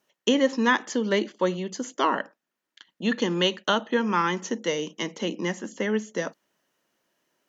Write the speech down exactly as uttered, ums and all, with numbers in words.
It is not too late for you to start. You can make up your mind today and take necessary steps.